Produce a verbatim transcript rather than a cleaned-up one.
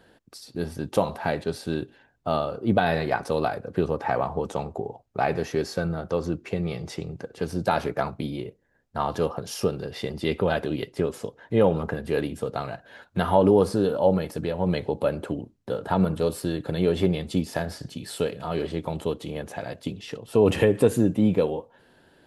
就是状态，就是呃，一般来讲亚洲来的，比如说台湾或中国来的学生呢，都是偏年轻的，就是大学刚毕业，然后就很顺的衔接过来读研究所，因为我们可能觉得理所当然。然后如果是欧美这边或美国本土的，他们就是可能有一些年纪三十几岁，然后有一些工作经验才来进修，所以我觉得这是第一个我